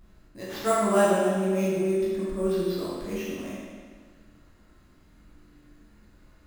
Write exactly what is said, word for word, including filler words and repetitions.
It struck eleven, and he made believe to compose himself patiently.